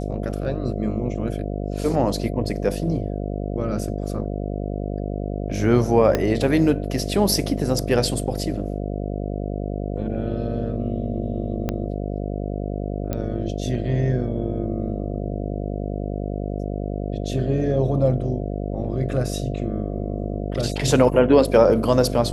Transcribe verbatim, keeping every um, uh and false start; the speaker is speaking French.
en quatre heures trente, mais au moins je l'aurais fait. Comment? Ce qui compte, c'est que tu as fini. Voilà, c'est pour ça. Je vois. Et j'avais une autre question. C'est qui tes inspirations sportives? Euh, euh, je dirais, euh, je dirais Ronaldo, en vrai classique, euh, classique. Cristiano Ronaldo, inspira- grande inspiration.